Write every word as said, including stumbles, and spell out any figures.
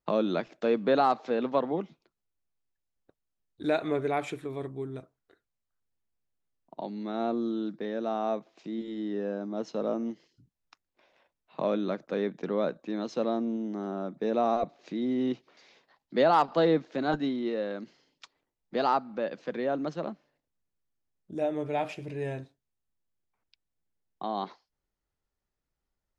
هقول لك طيب، بيلعب في ليفربول. لا، ما بيلعبش في ليفربول، لا. امال بيلعب في مثلا، هقول لك طيب دلوقتي مثلا آه، بيلعب في بيلعب طيب في نادي آه، بيلعب في الريال مثلا. لا، ما بيلعبش في الريال. اه